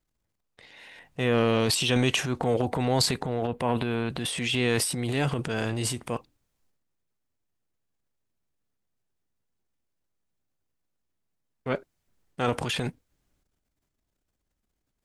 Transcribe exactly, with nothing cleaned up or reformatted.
Et euh, si jamais tu veux qu'on recommence et qu'on reparle de, de sujets euh, similaires, ben n'hésite pas. Ouais, à la prochaine.